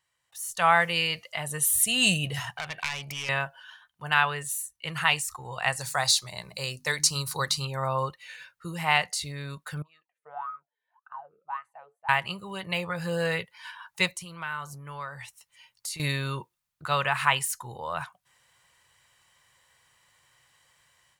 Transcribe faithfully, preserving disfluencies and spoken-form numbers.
started as a seed of an idea when I was in high school as a freshman, a thirteen, fourteen-year-old who had to commute from uh, my Southside Inglewood neighborhood, fifteen miles north, to go to high school.